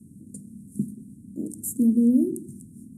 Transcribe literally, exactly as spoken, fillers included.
Oops, the other way.